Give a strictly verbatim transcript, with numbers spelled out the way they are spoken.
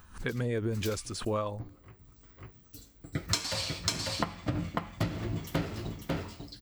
It may have been just as well.